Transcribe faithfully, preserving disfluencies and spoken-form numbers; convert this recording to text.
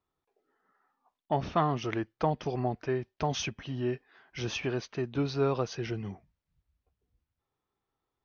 Enfin, je l'ai tant tourmenté, tant supplié, je suis resté deux heures à ses genoux.